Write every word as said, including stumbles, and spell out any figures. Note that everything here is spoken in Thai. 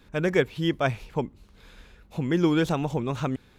แล้วถ้าเกิดพี่ไปผมผมไม่รู้ด้วยซ้ำว่าผมต้องท